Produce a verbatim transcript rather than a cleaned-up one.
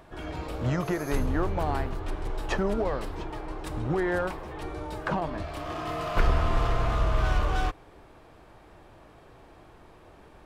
You get it in your mind, two words, we're coming.